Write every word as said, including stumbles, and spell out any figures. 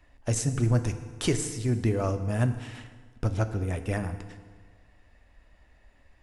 I simply want to kiss you, dear old man, but luckily I can't.